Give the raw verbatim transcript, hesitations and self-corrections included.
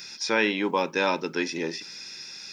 sai juba teada tõsiasi.